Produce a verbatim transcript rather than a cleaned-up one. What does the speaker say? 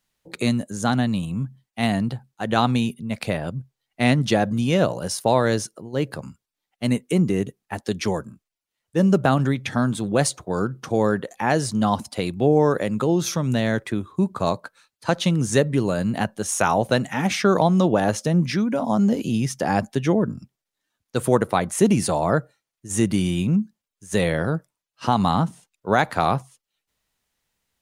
in Zananim and Adami Nekeb and Jabneel as far as Lakum, and it ended at the Jordan. Then the boundary turns westward toward Aznoth Tabor and goes from there to Hukok, touching Zebulun at the south and Asher on the west and Judah on the east at the Jordan. The fortified cities are Ziddim, Zer, Hamath, Rakath,